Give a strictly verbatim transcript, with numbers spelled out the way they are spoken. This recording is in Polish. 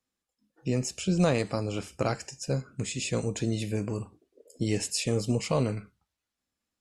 "Więc przyznaje pan, że w praktyce musi się uczynić wybór i jest się zmuszonym."